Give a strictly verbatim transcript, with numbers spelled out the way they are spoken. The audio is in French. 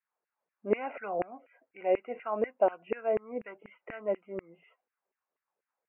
Né à Florence, il a été formé par Giovanni Battista Naldini.